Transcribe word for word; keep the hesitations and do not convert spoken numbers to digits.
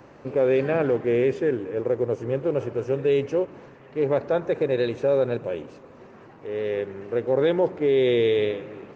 Encadena lo que es el, el reconocimiento de una situación de hecho que es bastante generalizada en el país. Eh, recordemos que